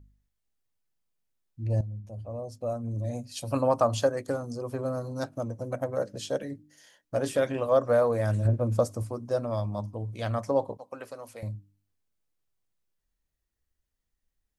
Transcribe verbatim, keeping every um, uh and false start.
جامد ده. خلاص بقى، من ايه، شوف لنا مطعم شرقي كده ننزلوا فيه، بما ان احنا الاتنين بنحب الاكل الشرقي. ماليش في الاكل الغربي اوي يعني، ممكن فاست فود ده انا مطلوب يعني، اطلبه كل فين وفين.